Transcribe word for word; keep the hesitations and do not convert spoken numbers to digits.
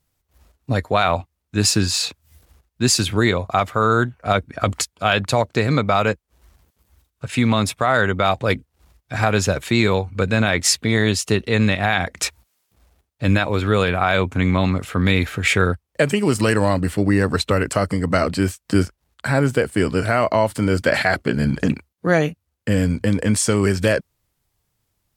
like, wow, this is, this is real. I've heard, I, I've, I had talked to him about it a few months prior to about like, how does that feel? But then I experienced it in the act. And that was really an eye-opening moment for me, for sure. I think it was later on before we ever started talking about just, just how does that feel? How often does that happen? And, and right. And, and, and so is that,